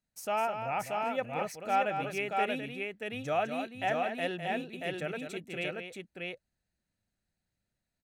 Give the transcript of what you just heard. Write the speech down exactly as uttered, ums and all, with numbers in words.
सा राष्ट्रियपुरस्कारविजेतरी जाली L L B इति चलच्चित्रे